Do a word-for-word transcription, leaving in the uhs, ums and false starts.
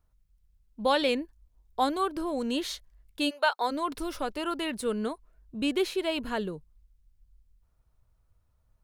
বলেন, অনূর্ধ্ব উনিশ কিংবা অনূর্ধ্ব সতেরোদের জন্য বিদেশিরাই ভালো।